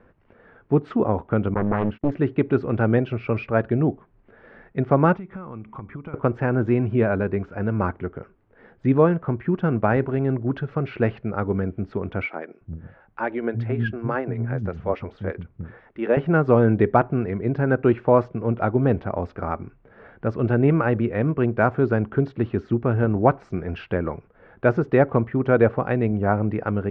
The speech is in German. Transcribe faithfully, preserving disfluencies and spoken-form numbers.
Wozu auch, könnte man meinen, schließlich gibt es unter Menschen schon Streit genug. Informatiker und Computerkonzerne sehen hier allerdings eine Marktlücke. Sie wollen Computern beibringen, gute von schlechten Argumenten zu unterscheiden. Argumentation Mining heißt das Forschungsfeld. Die Rechner sollen Debatten im Internet durchforsten und Argumente ausgraben. Das Unternehmen I B M bringt dafür sein künstliches Superhirn Watson in Stellung. Das ist der Computer, der vor einigen Jahren die Amerikaner